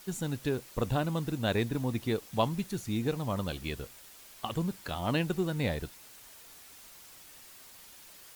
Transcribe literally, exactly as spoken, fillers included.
Senate പ്രധാനമന്ത്രി നരേന്ദ്രമോദിക്ക് വമ്പിച്ച സ്വീകരണമാണ് നൽകിയത്. അതൊന്ന് കാണേണ്ടത് തന്നെയായിരുന്നു.